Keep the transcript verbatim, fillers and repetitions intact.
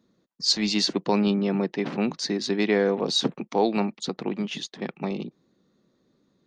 В связи с выполнением этой функции заверяю вас в полном сотрудничестве моей